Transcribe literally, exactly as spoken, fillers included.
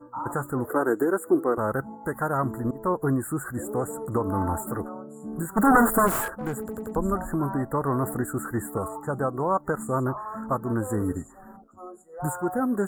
această lucrare de răscumpărare pe care am împlinit-o în Iisus Hristos, Domnul nostru. Discutăm astăzi despre Domnul și Mântuitorul nostru Iisus Hristos, cea de-a doua persoană a Dumnezeirii. Discutăm